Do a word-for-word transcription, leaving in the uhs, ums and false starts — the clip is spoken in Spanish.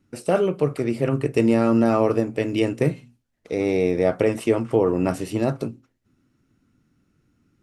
Estarlo porque dijeron que tenía una orden pendiente eh, de aprehensión por un asesinato.